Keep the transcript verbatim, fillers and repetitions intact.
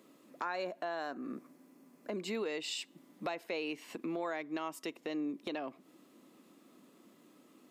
I um, am Jewish by faith, more agnostic than, you know,